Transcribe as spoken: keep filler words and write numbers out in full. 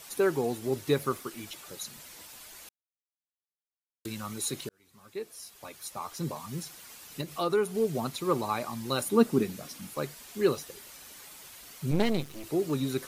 their goals will differ for each person. Lean on the securities markets, like stocks and bonds, and others will want to rely on less liquid investments, like real estate. Many people will use a